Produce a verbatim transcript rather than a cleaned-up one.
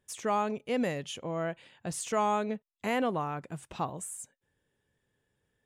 strong image or a strong analog of pulse.